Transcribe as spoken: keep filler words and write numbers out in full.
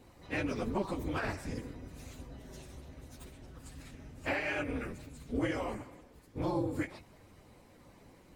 and of the book of Matthew. And we'll move